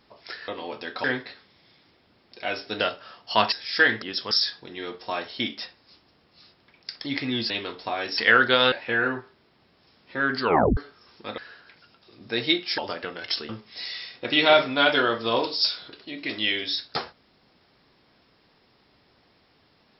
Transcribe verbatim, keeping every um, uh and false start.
I don't know what they're called. Shrink, as the hot shrink used when you apply heat. You can use the same applies to air gun, hair, hair dryer. The heat shrink, I don't actually. If you have neither of those, you can use